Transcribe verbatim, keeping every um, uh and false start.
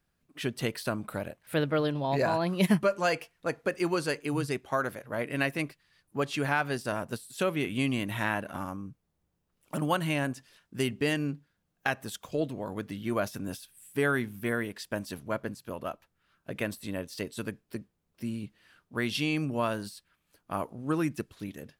should take some credit for the Berlin Wall yeah. falling. Yeah. But like, like, but it was a, it was a part of it, right? And I think what you have is uh, the Soviet Union had, um, on one hand, they'd been at this Cold War with the U S and this very, very expensive weapons buildup against the United States. So the the, the regime was uh, really depleted.